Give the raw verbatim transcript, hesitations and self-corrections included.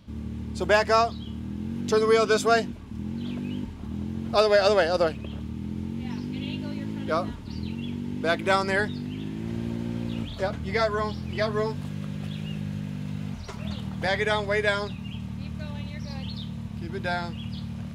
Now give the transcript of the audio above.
So back out, turn the wheel this way. Other way, other way, other way. Yeah, an angle you're turning yep. down. Back down there. Yep, you got room, you got room. Back it down, way down. Keep going, you're good. Keep it down.